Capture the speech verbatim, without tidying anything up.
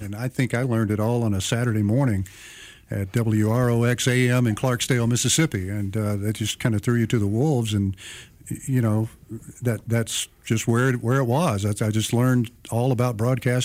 And I think I learned it all on a Saturday morning at W R O X A M in Clarksdale, Mississippi. And uh, that just kind of threw you to the wolves. And, you know, that that's just where it, where it was. That's, I just learned all about broadcast